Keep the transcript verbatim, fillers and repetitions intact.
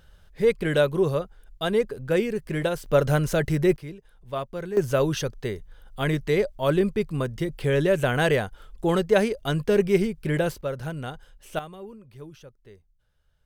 हे क्रीडागृह अनेक गैर क्रीडा स्पर्धांसाठी देखील वापरले जाऊ शकते आणि ते ऑलिम्पिकमध्ये खेळल्या जाणाऱ्या कोणत्याही अंतर्गेही क्रीडा स्पर्धांना सामावून घेऊ शकते.